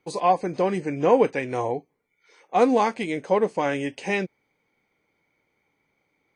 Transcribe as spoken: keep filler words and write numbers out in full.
often don't even know what they know. Unlocking and codifying it can